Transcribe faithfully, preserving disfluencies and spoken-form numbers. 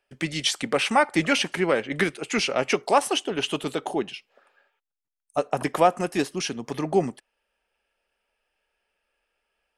ортопедический башмак, ты идешь и криваешь. И говорит, а слушай, а что, классно что ли, что ты так ходишь? А- адекватный ответ, слушай, ну по-другому.